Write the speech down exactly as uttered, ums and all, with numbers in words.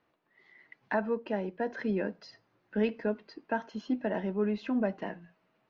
Avocat et patriote, Breekopt participe à la Révolution batave.